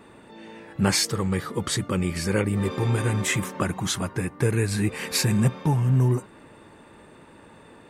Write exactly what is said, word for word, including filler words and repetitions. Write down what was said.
Na stromech obsypaných zralými pomeranči v parku svaté Terezy se nepohnul